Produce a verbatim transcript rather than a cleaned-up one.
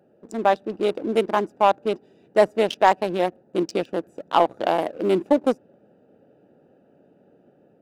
zum Beispiel geht, um den Transport geht, dass wir stärker hier den Tierschutz auch äh, in den Fokus